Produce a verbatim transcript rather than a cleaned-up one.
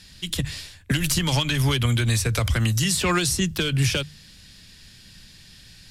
L'ultime rendez-vous est donc donné cet après-midi sur le site du château.